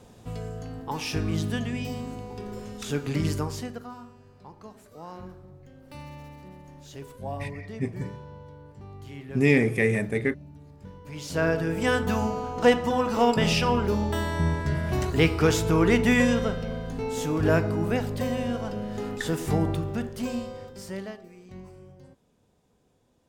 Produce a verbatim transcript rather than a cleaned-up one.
en chemise de nuit, se glisse dans ses draps, encore froid. C'est froid au début. Ni que hay gente que... Puis ça devient doux, répond le grand méchant loup. Les costauds, les durs, sous la couverture, se font tout petits, c'est la nuit.